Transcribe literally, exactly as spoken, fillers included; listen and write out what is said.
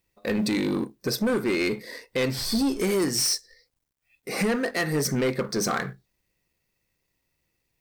and do this movie. And he is, him and his makeup design